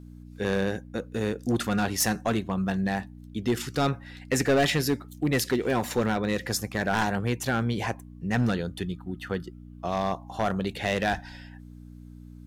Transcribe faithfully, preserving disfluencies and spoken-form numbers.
ö, ö, ö, útvonal, hiszen alig van benne időfutam. Ezek a versenyzők úgy néz ki, hogy olyan formában érkeznek erre a három hétre, ami hát nem nagyon tűnik úgy, hogy a harmadik helyre